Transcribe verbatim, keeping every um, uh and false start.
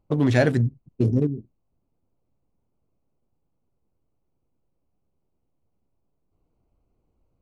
برضه مش عارف الد- ازاي.